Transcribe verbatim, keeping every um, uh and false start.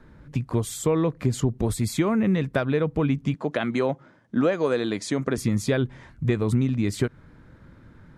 Solo que su posición en el tablero político cambió luego de la elección presidencial de dos mil dieciocho.